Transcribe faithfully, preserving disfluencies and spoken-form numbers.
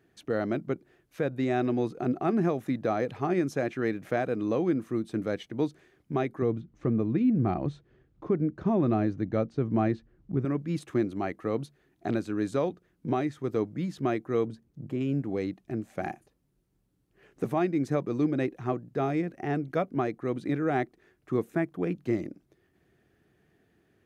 experiment, but fed the animals an unhealthy diet high in saturated fat and low in fruits and vegetables, microbes from the lean mouse couldn't colonize the guts of mice with an obese twins microbes, and as a result, mice with obese microbes gained weight and fat. The findings help illuminate how diet and gut microbes interact to affect weight gain.